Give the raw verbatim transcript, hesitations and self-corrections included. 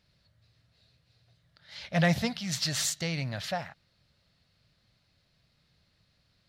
And I think he's just stating a fact.